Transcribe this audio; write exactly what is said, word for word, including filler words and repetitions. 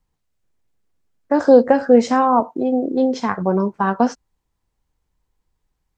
ก็คือก็คือชอบยิ่งยิ่งฉากบนท้องฟ้าก็